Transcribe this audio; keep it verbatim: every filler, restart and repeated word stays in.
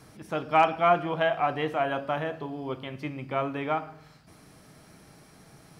सरकार का जो है आदेश आ जाता है तो वो वैकेंसी निकाल देगा।